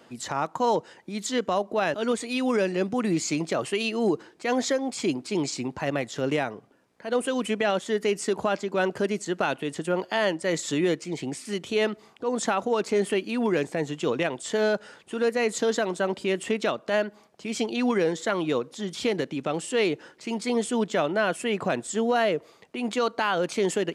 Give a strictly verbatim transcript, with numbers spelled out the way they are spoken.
已查扣、移至保管，而若是义务人仍不履行缴税义务，将申请进行拍卖车辆。 台东税务局表示，这次跨机关科技执法追车专案在十月进行四天，共查获欠税义务人三十九辆车。除了在车上张贴催缴单，提醒义务人尚有滞欠的地方税，请尽速缴纳税款之外，另就大额欠税的